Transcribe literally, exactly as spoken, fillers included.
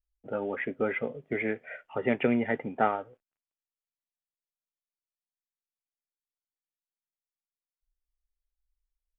的《我是歌手》，就是好像争议还挺大的。